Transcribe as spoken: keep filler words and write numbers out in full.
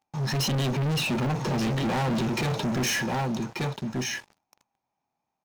Voici les lignes suivantes avec la de Kurt Busch, la de Kurt Busch.